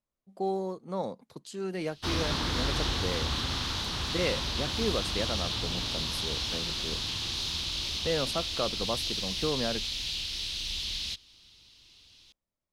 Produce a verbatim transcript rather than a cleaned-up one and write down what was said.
高校の途中で野球をやめちゃって、で、野球部はちょっと嫌だなって思ったんですよ、大学。で、サッカーとかバスケとかも興味ある